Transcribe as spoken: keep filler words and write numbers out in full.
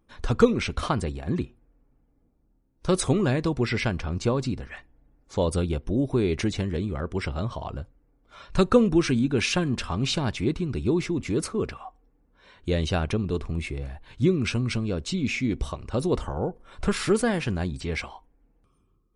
他更是看在眼里。他从来都不是擅长交际的人，否则也不会之前人缘不是很好了。他更不是一个擅长下决定的优秀决策者。眼下这么多同学硬生生要继续捧他做头，他实在是难以接受。